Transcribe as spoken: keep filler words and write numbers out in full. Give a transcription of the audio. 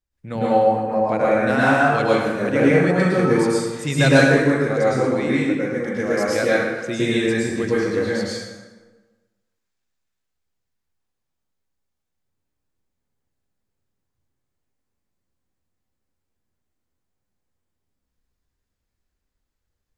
No, no va a parar nada, o al final llega un momento donde vos, sin darte cuenta, te vas a aburrir y prácticamente te vas a quedar seguir en ese tipo de situaciones.